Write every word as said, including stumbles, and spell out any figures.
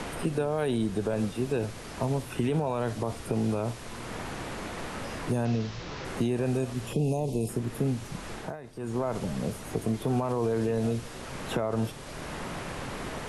daha iyiydi bence de. Ama film olarak baktığımda yani diğerinde bütün neredeyse bütün herkes vardı. Yani. Bütün Marvel evlerini çağırmış